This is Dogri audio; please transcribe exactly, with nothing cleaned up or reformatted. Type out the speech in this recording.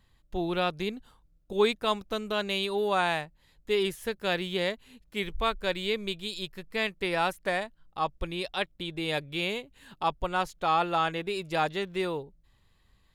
पूरा दिन कोई कम्म-धंदा नेईं होआ ऐ ते इस करियै कृपा करियै मिगी इक घैंटे आस्तै अपनी हट्टी दे अग्गें अपना स्टाल लाने दी इजाज़त देओ।